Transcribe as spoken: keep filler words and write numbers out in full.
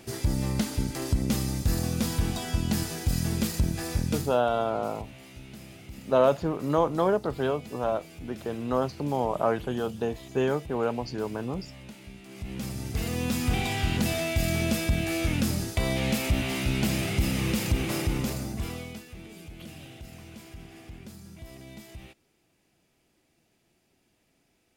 O sea, la verdad sí, no, no hubiera preferido, o sea, de que no es como ahorita yo deseo que hubiéramos ido menos.